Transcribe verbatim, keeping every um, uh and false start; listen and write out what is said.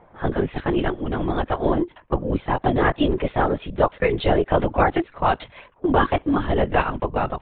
Hanggang sa kanilang unang mga taon, pag-uusapan natin kasama si Doctor Angelica Lugartet Scott kung bakit mahalaga ang pagbabakuna.